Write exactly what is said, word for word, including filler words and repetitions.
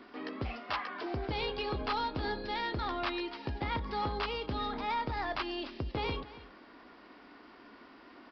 Thank you for the memories. That's all we gon' ever be. Thank